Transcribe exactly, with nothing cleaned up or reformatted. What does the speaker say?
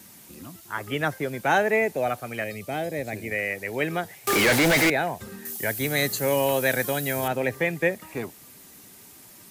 ¿no? Aquí nació mi padre, toda la familia de mi padre, de aquí sí. de, de Huelma. Y yo aquí me he criado. Yo aquí me he hecho de retoño adolescente. Qué